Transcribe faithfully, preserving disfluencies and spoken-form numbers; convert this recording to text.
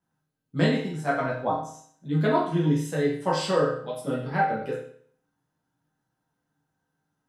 many things happen at once. And you cannot really say for sure what's going to happen, because